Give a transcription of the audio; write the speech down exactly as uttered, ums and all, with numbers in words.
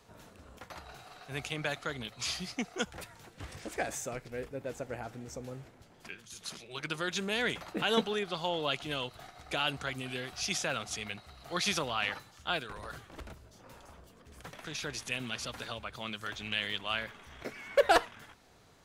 And then came back pregnant. That's gotta suck, right? That that's ever happened to someone. Just look at the Virgin Mary. I don't believe the whole, like, you know, God impregnated her. She sat on semen. Or she's a liar. Either or. Pretty sure I just damned myself to hell by calling the Virgin Mary a liar.